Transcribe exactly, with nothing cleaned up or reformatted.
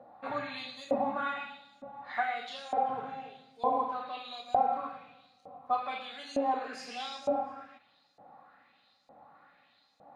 كل منهما حاجاته ومتطلباته، فقد علم الإسلام